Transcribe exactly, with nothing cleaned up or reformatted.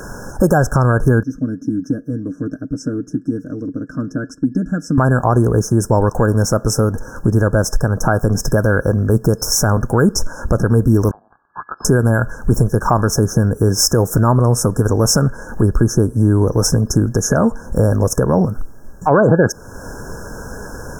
Hey guys, Conrad here. Just wanted to jet in before the episode to give a little bit of context. We did have some minor audio issues while recording this episode. We did our best to kind of tie things together and make it sound great, but there may be a little here and there. We think the conversation is still phenomenal, so give it a listen. We appreciate you listening to the show, and let's get rolling. All right, hit us.